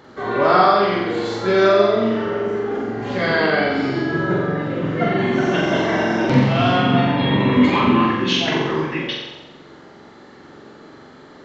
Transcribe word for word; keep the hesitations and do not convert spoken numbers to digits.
While you still can. uh,